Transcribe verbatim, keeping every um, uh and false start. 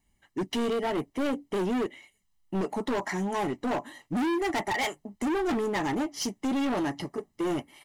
受け入れられてっていうことを考えると、みんなが誰でもがみんながね、知ってるような曲って、